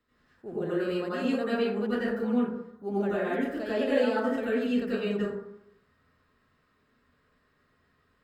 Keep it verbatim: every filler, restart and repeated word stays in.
உங்களுடைய மதிய உணவை உண்பதற்கு முன் உங்கள் அழுக்கு கைகளையாவது கழுவியிருக்க வேண்டும்.